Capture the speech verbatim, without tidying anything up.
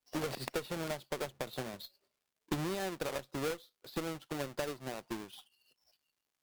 si assisteixen unes poques persones, i n'hi ha entre bastidors sent uns comentaris negatius.